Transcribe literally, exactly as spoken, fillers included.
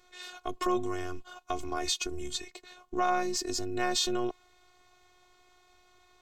a program of Maestro Music. Rise is a national